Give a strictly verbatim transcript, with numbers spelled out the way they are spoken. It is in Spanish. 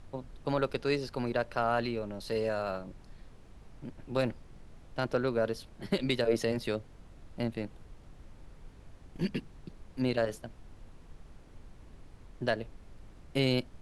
O como lo que tú dices, como ir a Cali o no sé, a, bueno, tantos lugares, Villavicencio, en fin. Mira esta, dale. Eh,